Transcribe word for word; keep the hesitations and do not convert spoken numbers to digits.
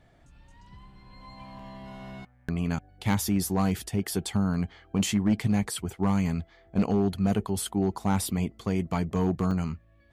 Nina. Cassie's life takes a turn when she reconnects with Ryan, an old medical school classmate played by Bo Burnham.